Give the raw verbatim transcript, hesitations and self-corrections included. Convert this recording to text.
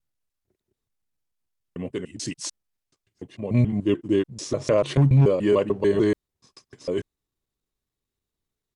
de